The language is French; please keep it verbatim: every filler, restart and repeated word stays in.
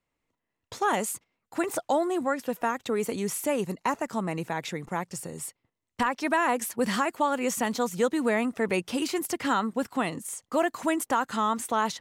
Plus, Quince only works with factories that use safe and ethical manufacturing practices. Pack your bags with high-quality essentials you'll be wearing for vacations to come with Quince. Go to quince.com slash